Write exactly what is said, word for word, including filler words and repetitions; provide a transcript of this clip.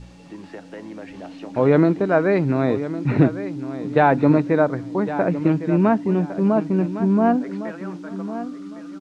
Obviamente la D no es. Obviamente la D no es. Ya, yo me sé la respuesta. Si no estoy mal, si no estoy mal, si no estoy mal.